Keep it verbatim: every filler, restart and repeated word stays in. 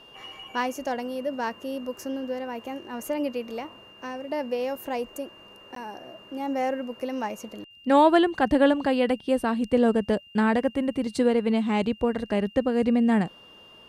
വായിച്ച് തുടങ്ങിയത്. ബാക്കി ബുക്സൊന്നും ഇതുവരെ വായിക്കാൻ അവസരം കിട്ടിയിട്ടില്ല. അവരുടെ വേ ഓഫ് റൈറ്റിംഗ് ഞാൻ വേറൊരു ബുക്കിലും വായിച്ചിട്ടില്ല. നോവലും കഥകളും കൈയടക്കിയ സാഹിത്യലോകത്ത് നാടകത്തിന്റെ തിരിച്ചുവരവിന് ഹാരി പോട്ടർ കരുത്ത് പകരുമെന്നാണ്